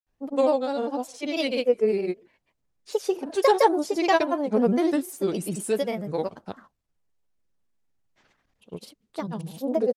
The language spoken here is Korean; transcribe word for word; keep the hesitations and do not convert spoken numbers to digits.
너가 확실히 그 시각, 추적자고 시각하는 걸 만들 수 있, 있어야 되는 것 같아. 좀 쉽지 않아. 근데